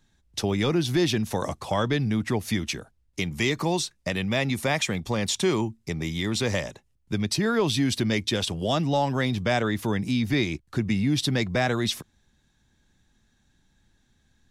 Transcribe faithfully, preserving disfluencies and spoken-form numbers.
Toyota's vision for a carbon-neutral future. In vehicles and in manufacturing plants, too, in the years ahead. The materials used to make just one long-range battery for an E V could be used to make batteries for